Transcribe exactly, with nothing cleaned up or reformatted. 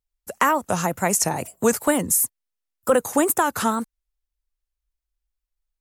without the high price tag with Quince. Go to quince dot com.